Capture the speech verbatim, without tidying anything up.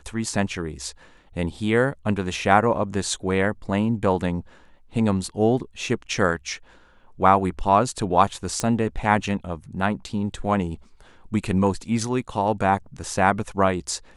three centuries. And here, under the shadow of this square, plain building, Hingham's old ship church, while we pause to watch the Sunday pageant of nineteen twenty, we can most easily call back the Sabbath rites